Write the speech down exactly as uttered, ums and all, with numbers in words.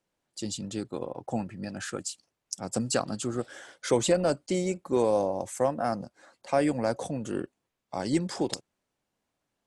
进行这个控制平面的设计啊。怎么讲呢？就是首先呢，第一个 front end 它用来控制啊 input